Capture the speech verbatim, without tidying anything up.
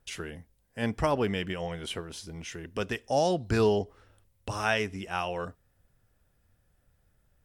industry, and probably maybe only the services industry, but they all bill by the hour.